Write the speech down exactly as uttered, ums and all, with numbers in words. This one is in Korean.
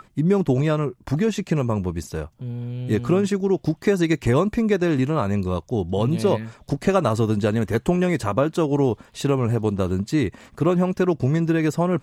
임명 동의안을 부결시키는 방법이 있어요. 음. 예, 그런 식으로 국회에서 이게 개헌 핑계될 일은 아닌 것 같고 먼저 네. 국회가 나서든지 아니면 대통령이 자발적으로 실험을 해본다든지 그런 형태로 국민들에게 선을